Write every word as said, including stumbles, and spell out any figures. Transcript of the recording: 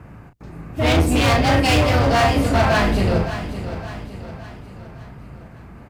Friends మీ అందరికీ అయితే ఉగాది శుభాకాంక్షలు.